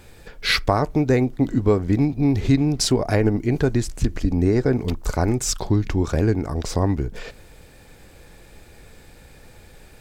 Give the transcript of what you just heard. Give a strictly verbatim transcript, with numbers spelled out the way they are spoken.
Spartendenken überwinden hin zu einem interdisziplinären und transkulturellen Ensemble.